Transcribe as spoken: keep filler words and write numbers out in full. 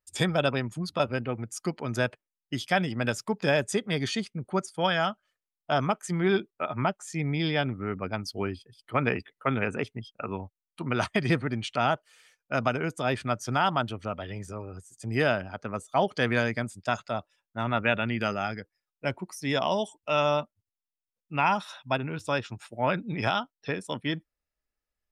Sind wir da beim Fußball mit Scoop und Sepp. Ich kann nicht mehr. Der Scoop, der erzählt mir Geschichten kurz vorher. Äh, Maximil äh, Maximilian Wöber, ganz ruhig. Ich konnte ich konnte jetzt echt nicht. Also, tut mir leid hier für den Start, äh, bei der österreichischen Nationalmannschaft dabei. Denke ich so: „Was ist denn hier? Hat er was raucht der wieder den ganzen Tag da nach 'ner Werder-Niederlage?“ Da guckst du hier auch, äh, nach bei den österreichischen Freunden, ja, der ist auf jeden